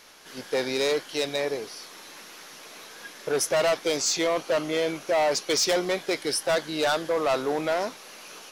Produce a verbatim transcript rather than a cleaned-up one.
y te diré quién eres. Prestar atención también, especialmente que está guiando la luna,